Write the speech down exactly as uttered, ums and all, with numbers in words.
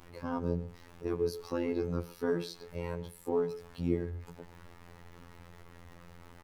common. It was played in the first and fourth gear.